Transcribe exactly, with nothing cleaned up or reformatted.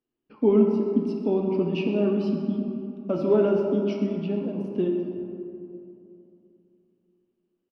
holds its own traditional recipe as well as each region and state.